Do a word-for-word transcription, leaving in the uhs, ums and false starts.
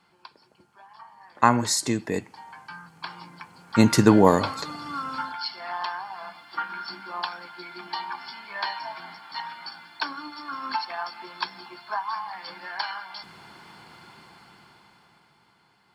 I was stupid into the world.